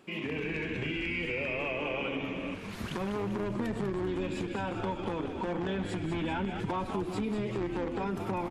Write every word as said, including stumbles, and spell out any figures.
Domnul profesor universitar doctor Cornel Sigmilian va susține importanța